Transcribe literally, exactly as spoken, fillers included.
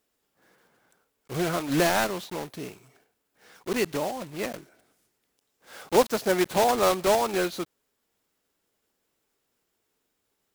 Och hur han lär oss någonting. Och det är Daniel. Och oftast när vi talar om Daniel så